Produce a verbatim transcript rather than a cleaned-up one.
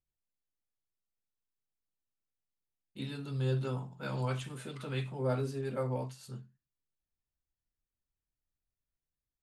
Ilha do Medo é um ótimo filme também com várias reviravoltas, né?